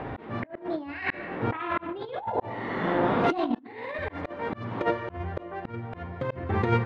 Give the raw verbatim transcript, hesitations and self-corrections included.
รุ่นเนี้ยแปดนิ้วเจ๋ง